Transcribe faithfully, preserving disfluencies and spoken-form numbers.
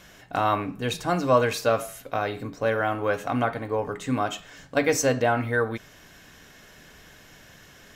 Um, there's tons of other stuff uh, you can play around with. I'm not going to go over too much. Like I said, down here we